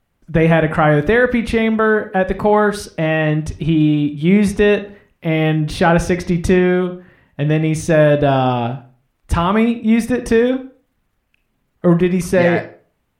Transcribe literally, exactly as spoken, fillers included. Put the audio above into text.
they had a cryotherapy chamber at the course, and he used it and shot a sixty-two. And then he said uh, Tommy used it too? Or did he say... Yeah.